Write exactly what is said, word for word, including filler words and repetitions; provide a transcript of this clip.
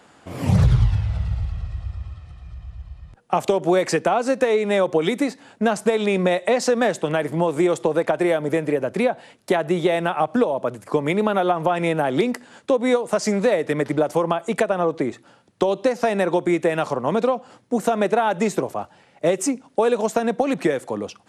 Αυτό που εξετάζεται είναι ο πολίτης να στέλνει με ες εμ ες τον αριθμό δύο στο ένα τρία μηδέν τρία τρία και αντί για ένα απλό απαντητικό μήνυμα να λαμβάνει ένα link το οποίο θα συνδέεται με την πλατφόρμα ή καταναλωτής. Τότε θα ενεργοποιείται ένα χρονόμετρο που θα μετρά αντίστροφα. Έτσι, ο έλεγχος θα είναι πολύ πιο εύκολος.